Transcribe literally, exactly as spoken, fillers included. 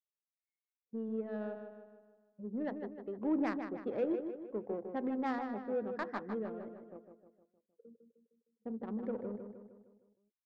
Thì uh, hình như là cái, cái gu nhạc của chị ấy, của của Sabrina ngày xưa nó khác hẳn bây giờ đấy, trăm tám mươi độ.